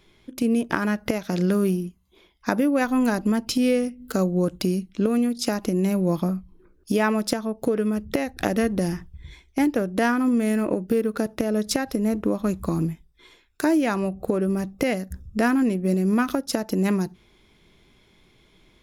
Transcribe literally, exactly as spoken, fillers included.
Atii ni an atek aloi abiweko ngat ma tye ka woti lunyo catine woko. Yamo ocako kodo matek adada ento dano meno obedo ka telo catine dwoko i kome. Ka yamo okodo matek dano ni bene mako catine matek.